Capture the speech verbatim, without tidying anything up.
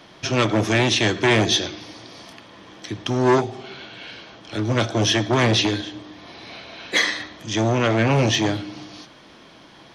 Una conferencia de prensa que tuvo algunas consecuencias, llegó una renuncia